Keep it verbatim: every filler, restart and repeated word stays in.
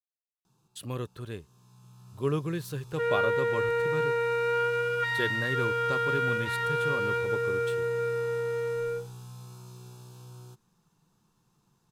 ଗ୍ରୀଷ୍ମ ଋତୁରେ ଗୁଳୁଗୁଳି ସହିତ ପାରଦ ବଢ଼ୁଥିବାରୁ ଚେନ୍ନାଇର ଉତ୍ତାପରେ ମୁଁ ନିସ୍ତେଜ ଅନୁଭବ କରୁଛି।